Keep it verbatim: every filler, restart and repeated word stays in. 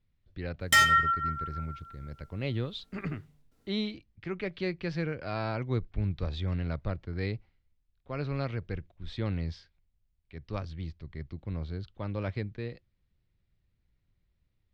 pirata, que no creo que te interese mucho que me meta con ellos. Y creo que aquí hay que hacer uh, algo de puntuación en la parte de cuáles son las repercusiones que tú has visto, que tú conoces, cuando la gente